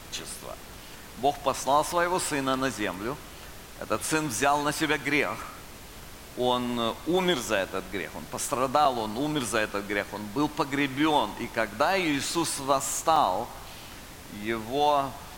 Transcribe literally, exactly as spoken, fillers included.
Бог послал своего Сына на землю. Этот Сын взял на себя грех. Он умер за этот грех. Он пострадал, Он умер за этот грех. Он был погребен. И когда Иисус восстал, Его